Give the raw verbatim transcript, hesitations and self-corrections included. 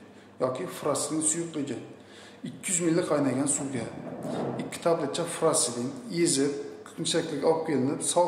yoki frassilin suyuq quygan. ikki yuz milli qaynagan suvga ikki tabletcha frassilin ezib, kukun shakliga olib kelinib,